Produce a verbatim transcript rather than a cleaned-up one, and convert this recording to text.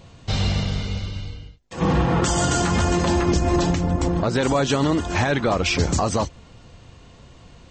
Azərbaycanın hər qarışı azad.